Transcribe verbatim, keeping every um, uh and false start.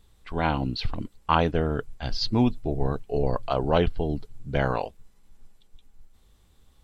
rounds from either a smoothbore or a rifled barrel.